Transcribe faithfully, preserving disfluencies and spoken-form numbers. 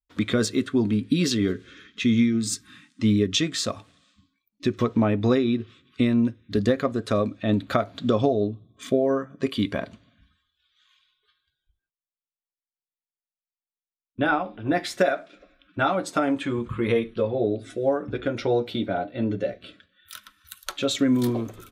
because it will be easier to use the jigsaw to put my blade in the deck of the tub and cut the hole for the keypad. Now, the next step, now it's time to create the hole for the control keypad in the deck. Just remove